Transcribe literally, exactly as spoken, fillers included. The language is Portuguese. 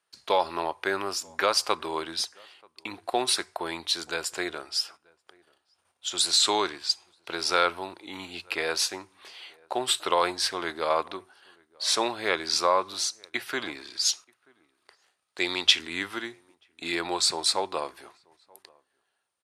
se tornam apenas gastadores inconsequentes desta herança. Sucessores preservam e enriquecem, constroem seu legado, são realizados e felizes. Têm mente livre e emoção saudável.